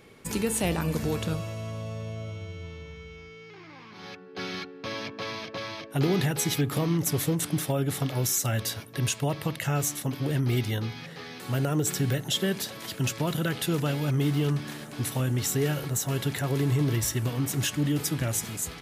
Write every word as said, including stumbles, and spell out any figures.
Sale-Angebote. Hallo und herzlich willkommen zur fünften Folge von Auszeit, dem Sportpodcast von O M Medien. Mein Name ist Till Bettenstedt, ich bin Sportredakteur bei O M Medien und freue mich sehr, dass heute Caroline Hinrichs hier bei uns im Studio zu Gast ist.